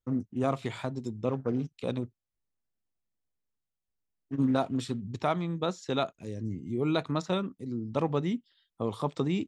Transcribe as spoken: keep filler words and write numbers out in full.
يعرف يحدد الضربة دي كانت. لا مش بتاع مين بس، لا يعني يقول لك مثلا الضربة دي او الخبطة دي